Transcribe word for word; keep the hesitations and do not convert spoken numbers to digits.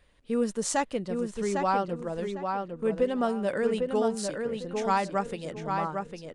He was the second of the three Wilder brothers, who had been among the early gold seekers and tried roughing it.